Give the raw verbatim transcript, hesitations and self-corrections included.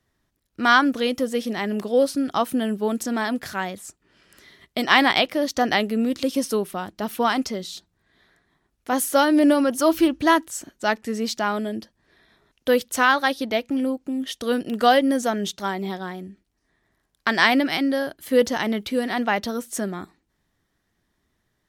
Mom drehte sich in einem großen, offenen Wohnzimmer im Kreis. In einer Ecke stand ein gemütliches Sofa, davor ein Tisch. »Was sollen wir nur mit so viel Platz?« sagte sie staunend. Durch zahlreiche Deckenluken strömten goldene Sonnenstrahlen herein. An einem Ende führte eine Tür in ein weiteres Zimmer.